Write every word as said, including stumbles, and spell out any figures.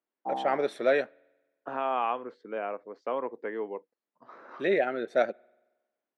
معرفش عمرو السولية. ها عمرو السولية عارفه، بس عمرو كنت اجيبه برضه. ليه يا عم ده سهل.